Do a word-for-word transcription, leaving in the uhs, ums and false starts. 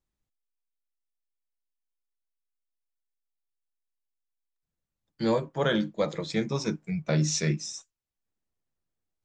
Me voy por el cuatrocientos setenta y seis.